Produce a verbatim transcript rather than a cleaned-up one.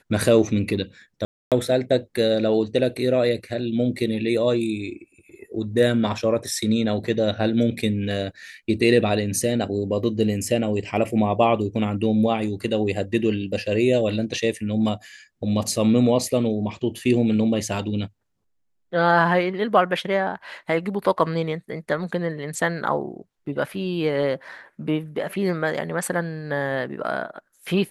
مخاوف من كده. طب لو سألتك، لو قلت لك ايه رأيك، هل ممكن الاي اي قدام عشرات السنين او كده، هل ممكن آه، يتقلب على الانسان او يبقى ضد الانسان او يتحالفوا مع بعض ويكون عندهم وعي وكده ويهددوا البشرية، ولا انت شايف ان هم هم تصمموا اصلا ومحطوط فيهم ان هم يساعدونا؟ آه، هينقلبوا على البشرية. هيجيبوا طاقة منين؟ انت انت ممكن الإنسان أو بيبقى فيه آه، بيبقى فيه م- يعني مثلا آه، بيبقى في